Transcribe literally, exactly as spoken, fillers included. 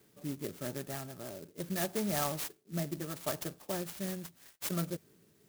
you get further down the road. If nothing else, maybe the reflective questions, some of the